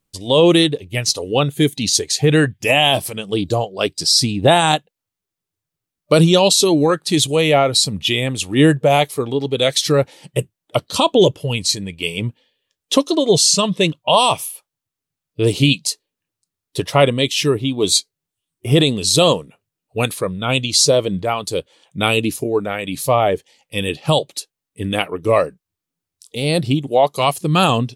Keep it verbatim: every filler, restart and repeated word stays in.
loaded against a one fifty-six hitter. Definitely don't like to see that. But he also worked his way out of some jams, reared back for a little bit extra at a couple of points in the game, took a little something off the heat to try to make sure he was hitting the zone. Went from ninety-seven down to ninety-four, ninety-five, and it helped in that regard. And he'd walk off the mound